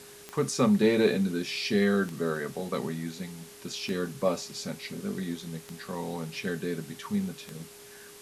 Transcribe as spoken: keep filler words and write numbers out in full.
put some data into this shared variable that we're using, this shared bus essentially that we're using to control and share data between the two.